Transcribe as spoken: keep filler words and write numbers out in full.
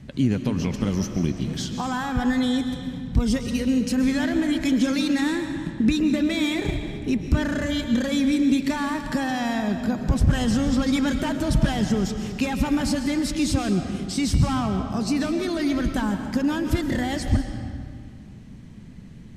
I de tots els presos polítics. Hola, bona nit. Pues en servidora m'ha dit Angelina, vinc de Mer i per reivindicar que pels presos, la llibertat dels presos, que ja fa massa temps que hi són, sisplau, els hi donguin la llibertat, que no han fet res per...